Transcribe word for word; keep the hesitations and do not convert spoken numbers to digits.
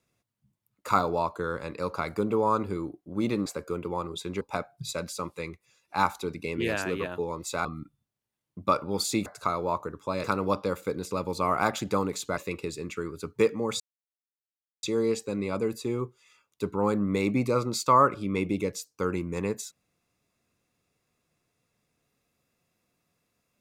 Kyle Walker and Ilkay Gundogan, who we didn't know that Gundogan was injured. Pep said something after the game against yeah, Liverpool yeah. on Saturday. But we'll see Kyle Walker to play, kind of what their fitness levels are. I actually don't expect, I think his injury was a bit more serious than the other two. De Bruyne maybe doesn't start. He maybe gets thirty minutes.